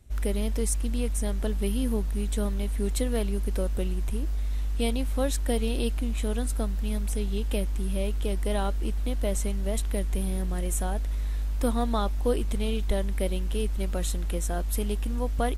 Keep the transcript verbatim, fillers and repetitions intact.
करें तो इसकी भी एग्जांपल वही होगी जो हमने फ्यूचर वैल्यू के तौर पर ली थी। यानी फ़र्ज़ करें एक इंश्योरेंस कंपनी हमसे ये कहती है कि अगर आप इतने पैसे इन्वेस्ट करते हैं हमारे साथ तो हम आपको इतने रिटर्न करेंगे इतने परसेंट के हिसाब से, लेकिन वो पर